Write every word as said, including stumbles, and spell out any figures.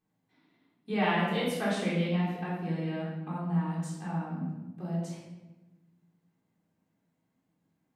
Yeah, it's it's frustrating, I f I feel ya on that, um, but